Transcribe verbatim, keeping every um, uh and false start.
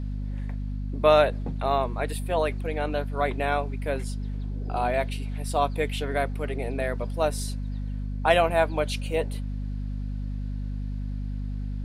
but um, I just feel like putting it on there for right now because I actually I saw a picture of a guy putting it in there, but plus I don't have much kit.